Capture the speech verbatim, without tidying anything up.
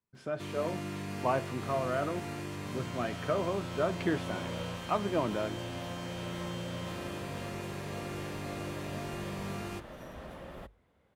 Success Show, live from Colorado, with my co-host Doug Kirstein. How's it going, Doug?